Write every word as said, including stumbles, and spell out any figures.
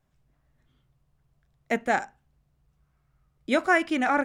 että joka ikinen